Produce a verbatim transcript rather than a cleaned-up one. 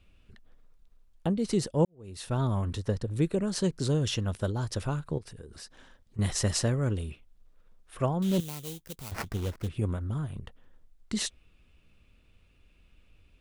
And it is always found that a vigorous exertion of the latter faculties necessarily, from the narrow capacity of the human mind,